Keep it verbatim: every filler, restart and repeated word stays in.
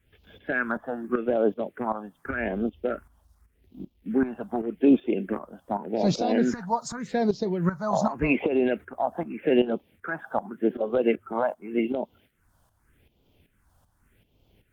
Sam says Ravel is not part of his plans, but we as a board do see him as part of our so plans. So said what? Sorry, Sam said well, Ravel's oh, not. I think he said in a. I think he said in a press conference, if I read it correctly, he's not.